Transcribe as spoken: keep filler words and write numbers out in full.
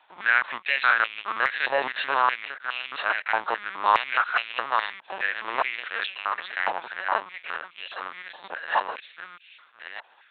Na Vitesse met grootslagingen zijn aankomende maandag en de maand tegen de Liga is